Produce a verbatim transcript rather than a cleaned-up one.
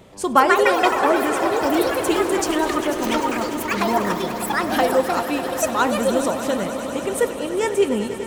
So by the end of all this, वो करीब तीन से छह लाख रुपया कमा के वापस इंडिया में गया। भाई वो काफ़ी स्मार्ट बिजनेस ऑप्शन है, लेकिन सिर्फ इंडियंस ही नहीं,